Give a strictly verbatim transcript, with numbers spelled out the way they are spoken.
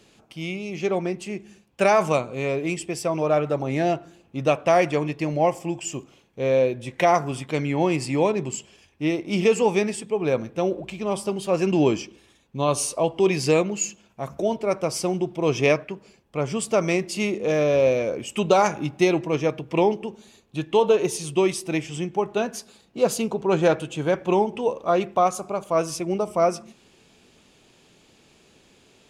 que geralmente trava, é, em especial no horário da manhã e da tarde, onde tem o maior fluxo é, de carros, de caminhões e ônibus, e, e resolvendo esse problema. Então, o que, que nós estamos fazendo hoje? Nós autorizamos a contratação do projeto para justamente é, estudar e ter o projeto pronto de todos esses dois trechos importantes, e assim que o projeto estiver pronto, aí passa para a fase, segunda fase,